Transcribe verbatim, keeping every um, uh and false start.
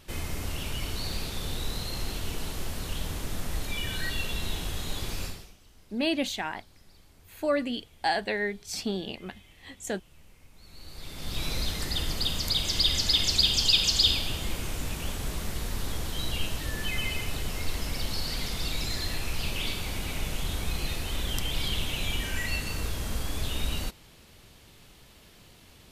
Made a shot for the other team. So